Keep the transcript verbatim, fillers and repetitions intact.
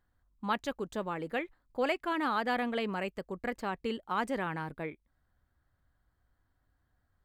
மற்ற குற்றவாளிகள் கொலைக்கான ஆதாரங்களை மறைத்த குற்றச்சாட்டில் ஆஜரானார்கள்.